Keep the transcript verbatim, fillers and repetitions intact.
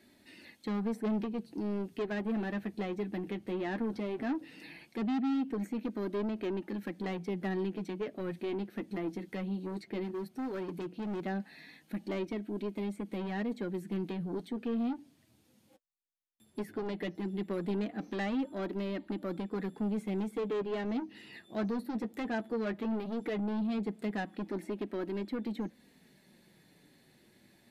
चौबीस घंटे के, के बाद ही हमारा फर्टिलाइजर बनकर तैयार हो जाएगा। कभी भी तुलसी के पौधे में केमिकल फर्टिलाइजर डालने की जगह ऑर्गेनिक फर्टिलाइजर का ही यूज करें दोस्तों। और ये देखिए मेरा फर्टिलाइजर पूरी तरह से तैयार है, चौबीस घंटे हो चुके हैं। इसको मैं करती हूँ अपने पौधे में अप्लाई और मैं अपने पौधे को रखूंगी सेमी सेड एरिया में। और दोस्तों जब तक आपको वाटरिंग नहीं करनी है, जब तक आपकी तुलसी के पौधे में छोटी छोटी